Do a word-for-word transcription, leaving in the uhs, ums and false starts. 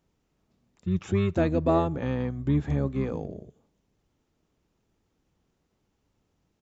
T three Tigerbalm and Blephagel